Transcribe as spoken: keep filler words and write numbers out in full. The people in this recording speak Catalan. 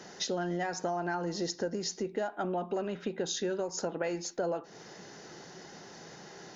l'enllaç de l'anàlisi estadística amb la planificació dels serveis de la